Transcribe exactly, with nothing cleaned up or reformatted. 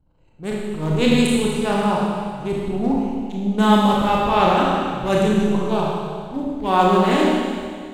मैं कदे नहीं सोचा था कि तू इन्ना मता भारा वजन चुकगा। तू पागल है।